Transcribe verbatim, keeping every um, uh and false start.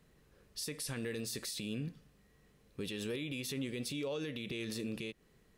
six hundred sixteen, which is very decent. You can see all the details in case